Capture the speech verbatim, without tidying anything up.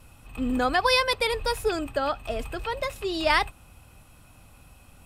No me voy a meter en tu asunto, es tu fantasía.